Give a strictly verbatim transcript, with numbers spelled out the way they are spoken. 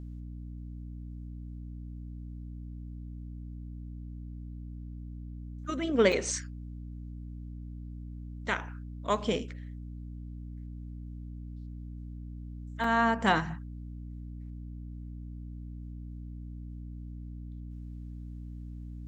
Tudo em inglês. Tá, ok. Ah, tá.